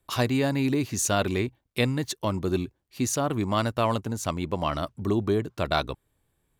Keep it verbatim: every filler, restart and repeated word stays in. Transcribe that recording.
ഹരിയാനയിലെ ഹിസാറിലെ N H ഒൻപതിൽ ഹിസാർ വിമാനത്താവളത്തിന് സമീപമാണ് ബ്ലൂ ബേർഡ് തടാകം.